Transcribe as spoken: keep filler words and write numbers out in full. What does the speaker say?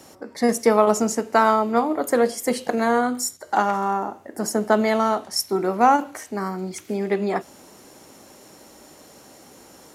Přestěhovala jsem se tam no, v roce dva tisíce čtrnáct a to jsem tam měla studovat na místní hudební akademii.